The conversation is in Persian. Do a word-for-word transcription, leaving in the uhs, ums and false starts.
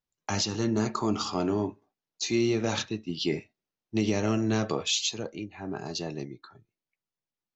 عجله نکن خانم، توی یه وقت دیگه. نگران نباش، چرا این همه عجله میکنی؟